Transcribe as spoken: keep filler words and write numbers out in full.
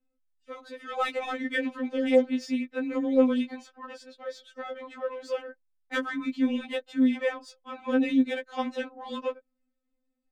Folks, if you're liking what you're getting from thirty N P C, then number one way you can support us is by subscribing to our newsletter. Every week you only get two emails. On Monday you get a content roll-up.